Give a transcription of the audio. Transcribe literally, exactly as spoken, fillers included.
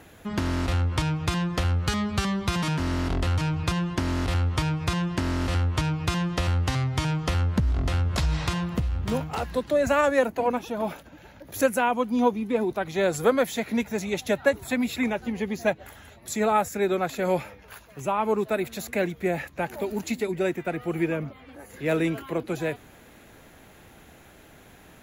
No a toto je závěr toho našeho předzávodního výběhu, takže zveme všechny, kteří ještě teď přemýšlí nad tím, že by se přihlásili do našeho závodu tady v České Lípě, tak to určitě udělejte, tady pod videem je link, protože